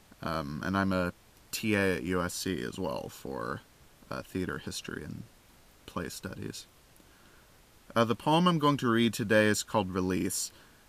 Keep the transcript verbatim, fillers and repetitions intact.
Um, and I'm a T A at U S C as well for uh, theater history and play studies. Uh, the poem I'm going to read today is called Release.